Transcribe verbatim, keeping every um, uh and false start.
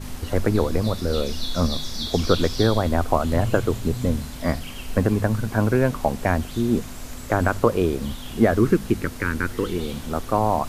ใช้ประโยชน์ได้หมดเลยเออผมจดเลคเชอร์ไว้นะพอเนี้ยสรุปนิดนึงอ่ะมันจะมีทั้งทั้งเรื่องของการที่การรักตัวเองอย่ารู้สึกผิดกับการรักตัวเองแล้วก็